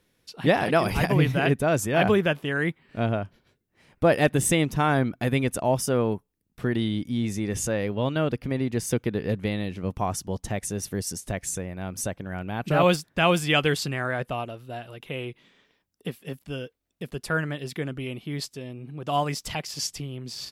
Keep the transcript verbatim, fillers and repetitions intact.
Yeah, I, no, I, I believe that. It does, yeah. I believe that theory. Uh-huh. But at the same time, I think it's also pretty easy to say, well, no, the committee just took advantage of a possible Texas versus Texas A and M second round matchup. That was that was the other scenario I thought of, that like, hey, if if the if the tournament is going to be in Houston with all these Texas teams,